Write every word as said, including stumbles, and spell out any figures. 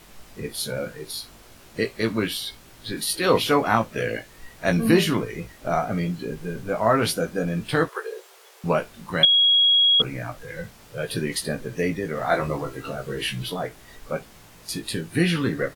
It's uh, it's it, it was it's still so out there, and mm-hmm. visually, uh, I mean, the, the the artists that then interpreted what Grant was putting out there uh, to the extent that they did, or I don't know what the collaboration was like, but to to visually represent